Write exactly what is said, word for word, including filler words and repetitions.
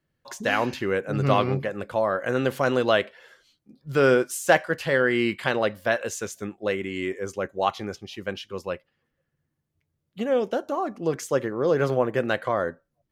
down to it and the mm-hmm. dog won't get in the car. And then they're finally like, the secretary kind of like vet assistant lady is like watching this, and she eventually goes like, you know, that dog looks like it really doesn't want to get in that car.